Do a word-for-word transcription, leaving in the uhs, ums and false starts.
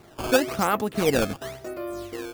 So complicated.